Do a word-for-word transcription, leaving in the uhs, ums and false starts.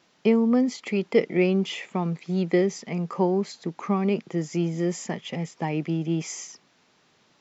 ailments treated range from fevers and colds to chronic diseases such as diabetes